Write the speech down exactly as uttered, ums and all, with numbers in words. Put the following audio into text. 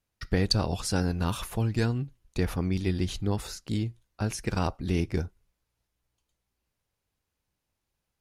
Später auch seinen Nachfolgern, der Familie Lichnowsky, als Grablege.